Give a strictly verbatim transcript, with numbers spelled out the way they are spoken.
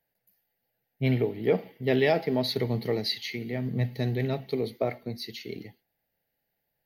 In luglio, gli alleati mossero contro la Sicilia, mettendo in atto lo sbarco in Sicilia.